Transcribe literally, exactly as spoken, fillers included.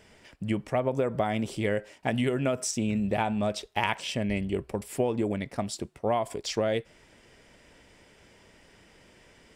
You probably are buying here and you're not seeing that much action in your portfolio when it comes to profits, right?